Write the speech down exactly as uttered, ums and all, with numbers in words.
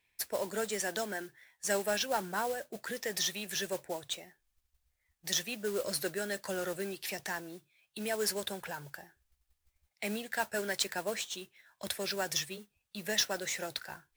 Po ogrodzie za domem zauważyła małe, ukryte drzwi w żywopłocie. Drzwi były ozdobione kolorowymi kwiatami i miały złotą klamkę. Emilka, pełna ciekawości, otworzyła drzwi i weszła do środka.